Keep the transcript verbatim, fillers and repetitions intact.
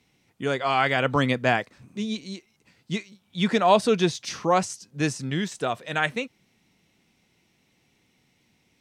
You're like, oh, I got to bring it back. You, you, you can also just trust this new stuff. And I think